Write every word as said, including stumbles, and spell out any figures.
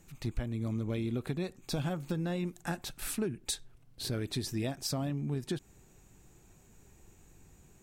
depending on the way you look at it, to have the name at flute. So it is the at sign with just